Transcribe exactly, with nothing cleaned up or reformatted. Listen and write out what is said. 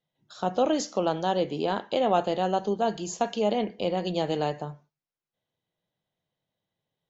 Jatorrizko landaredia erabat eraldatu da gizakiaren eragina dela eta.